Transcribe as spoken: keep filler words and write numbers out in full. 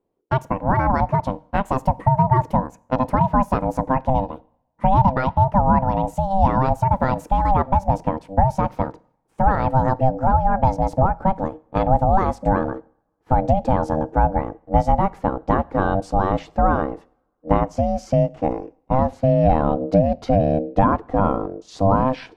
Expert one-on-one coaching, access to proven growth tools, and a twenty-four seven support community. Created by Inc award-winning C E O and certified scaling up business coach Bruce Eckfeldt, Thrive will help you grow your business more quickly and with less drama. For details on the program, visit eckfeldt.com slash thrive. That's E-C-K-F-E-L-D-T dot com slash